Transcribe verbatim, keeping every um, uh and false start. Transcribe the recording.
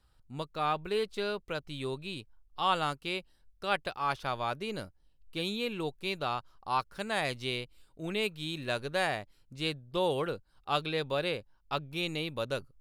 मकाबले च प्रतियोगी, हालां-के घट्ट आशावादी न, केइयें लोकें दा आखना ऐ जे उ'नें गी लगदा ऐ जे दौड़ अगले ब'रै अग्गें नेईं बधग।